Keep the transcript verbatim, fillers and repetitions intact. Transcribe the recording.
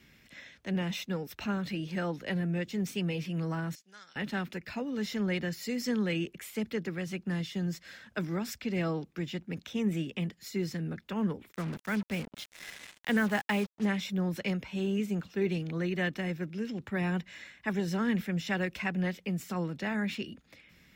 The Nationals Party held an emergency meeting last night after Coalition leader Susan Lee accepted the resignations of Ross Cadell, Bridget McKenzie and Susan McDonald from the frontbench. Another eight Nationals M Ps, including leader David Littleproud, have resigned from shadow cabinet in solidarity.